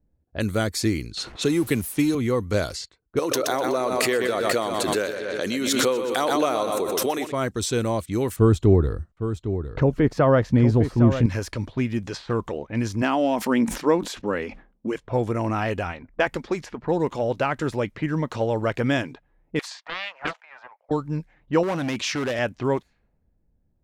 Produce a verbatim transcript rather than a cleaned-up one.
and vaccines so you can feel your best. Go to Out Loud Care dot com today and use code OUTLOUD for twenty-five percent off your first order. First order. Cofix R X Nasal Cofix Solution R X has completed the circle and is now offering throat spray with povidone iodine. That completes the protocol doctors like Peter McCullough recommend. If staying healthy is important, you'll want to make sure to add throat